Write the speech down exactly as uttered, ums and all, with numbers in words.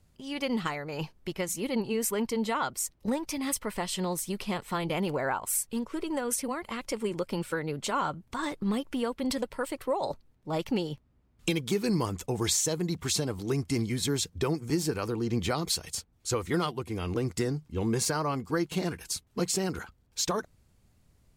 You didn't hire me because you didn't use LinkedIn Jobs. LinkedIn has professionals you can't find anywhere else, including those who aren't actively looking for a new job, but might be open to the perfect role, like me. In a given month, over seventy percent of LinkedIn users don't visit other leading job sites. So if you're not looking on LinkedIn, you'll miss out on great candidates like Sandra. Start